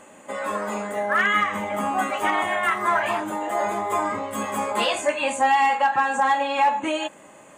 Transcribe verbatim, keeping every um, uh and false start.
Isa-isa kapansani abdi